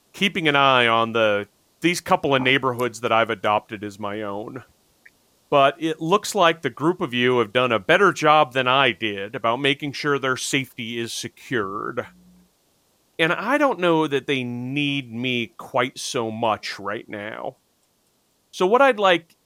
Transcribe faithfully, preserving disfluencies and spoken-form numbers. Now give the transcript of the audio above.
keeping an eye on the these couple of neighborhoods that I've adopted as my own. But it looks like the group of you have done a better job than I did about making sure their safety is secured. And I don't know that they need me quite so much right now. So what I'd like